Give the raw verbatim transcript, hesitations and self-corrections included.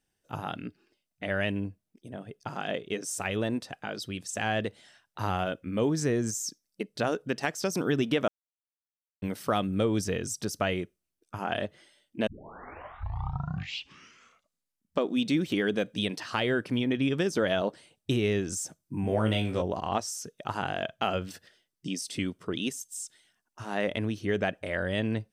Um, Aaron, you know, uh, is silent, as we've said. Uh, Moses, it does, the text doesn't really give a from Moses, despite uh, no- but we do hear that the entire community of Israel is mourning the loss uh, of these two priests. Uh, and we hear that Aaron